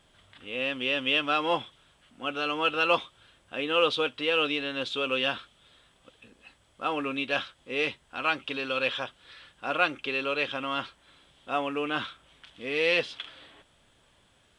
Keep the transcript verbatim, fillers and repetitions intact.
Bien, bien, bien, vamos. Muérdalo, muérdalo. Ahí no lo suelte, ya lo tiene en el suelo ya. Vamos, Lunita. Eh, arránquele la oreja. Arránquele la oreja nomás. Vamos, Luna. Eso.